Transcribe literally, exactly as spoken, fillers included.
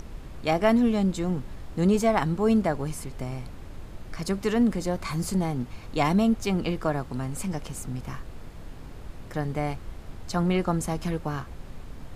야간 훈련 중 눈이 잘 안 보인다고 했을 때 가족들은 그저 단순한 야맹증일 거라고만 생각했습니다. 그런데 정밀 검사 결과